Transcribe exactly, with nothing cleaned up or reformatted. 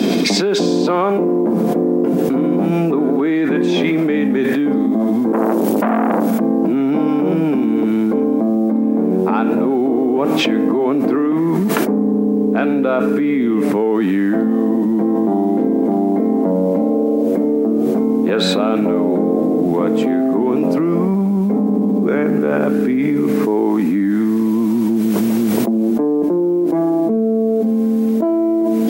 Son, mm, the way that she made me do. Mm, I know what you're going through, and I feel for you. Yes, I know what you're going through, and I feel for you.